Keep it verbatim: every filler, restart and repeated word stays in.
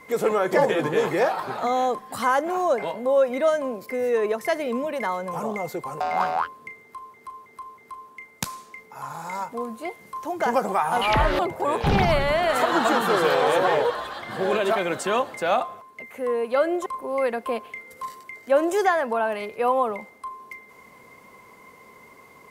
쉽게 설명할게요. 네, 이게? 어, 관우 어? 뭐 이런 그 역사적 인물이 나오는 거. 관우 나왔어요, 관우. 아. 뭐지? 통과. 통과, 통과. 아, 아 그렇게 해. 삼국지였어요. 보고 나니까 그렇죠? 자. 그 연주고 이렇게 연주단을 뭐라 그래? 영어로.